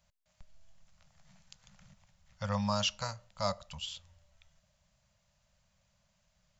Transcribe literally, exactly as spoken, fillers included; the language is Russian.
ромашка кактус